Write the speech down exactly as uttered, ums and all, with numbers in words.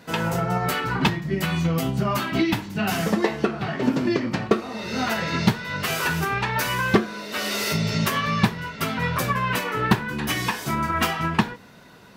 It's so tough each time we try to feel alright.